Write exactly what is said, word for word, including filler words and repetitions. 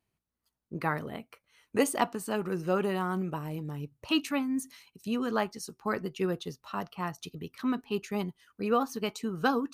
garlic. This episode was voted on by my patrons. If you would like to support the Jewitches podcast, you can become a patron, where you also get to vote